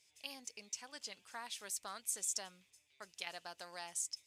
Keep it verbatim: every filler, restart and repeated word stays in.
and intelligent crash response system. Forget about the rest.